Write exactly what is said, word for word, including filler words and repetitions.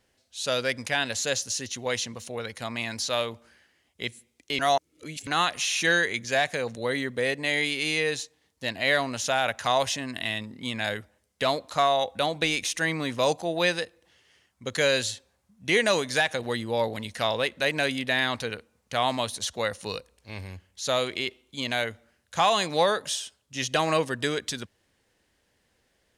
so they can kind of assess the situation before they come in. So if, if you're not sure exactly of where your bedding area is, then err on the side of caution, and, you know, don't call, don't be extremely vocal with it, because deer know exactly where you are when you call. They they know you down to the, to almost a square foot. Mm-hmm. So it, you know, calling works. Just don't overdo it to the